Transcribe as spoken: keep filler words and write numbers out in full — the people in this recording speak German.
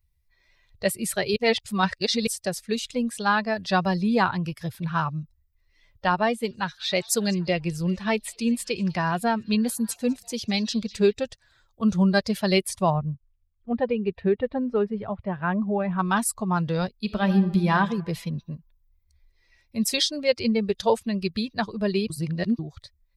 Das israelische Hamas das Flüchtlingslager Jabalia angegriffen haben. Dabei sind nach Schätzungen der Gesundheitsdienste in Gaza mindestens fünfzig Menschen getötet und Hunderte verletzt worden. Unter den Getöteten soll sich auch der ranghohe Hamas-Kommandeur Ibrahim Biari befinden. Inzwischen wird in dem betroffenen Gebiet nach Überlebenden gesucht.